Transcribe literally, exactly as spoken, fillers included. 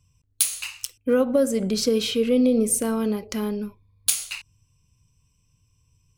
Robo zidisha ishirini ni sawa na tano.